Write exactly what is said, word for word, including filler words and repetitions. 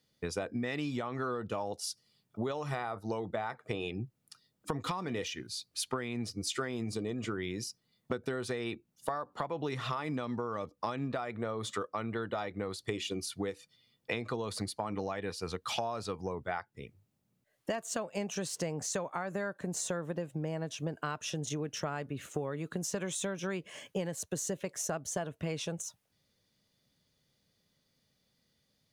is that many younger adults will have low back pain from common issues, sprains and strains and injuries, but there's a far, probably high number of undiagnosed or underdiagnosed patients with ankylosing spondylitis as a cause of low back pain. That's so interesting. So are there conservative management options you would try before you consider surgery in a specific subset of patients?